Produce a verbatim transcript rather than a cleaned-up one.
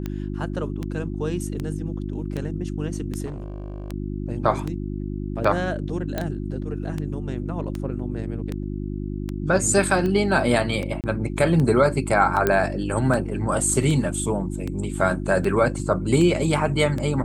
حتى لو بتقول كلام كويس الناس دي ممكن تقول كلام مش مناسب لسنه. فاهم صح قصدي؟ صح فده دور الاهل، ده دور الاهل ان هم يمنعوا الاطفال ان هم يعملوا كده. بس فاهمني؟ خلينا يعني احنا بنتكلم دلوقتي ك- على اللي هم المؤثرين نفسهم، فاهمني؟ فانت دلوقتي طب ليه اي حد يعمل اي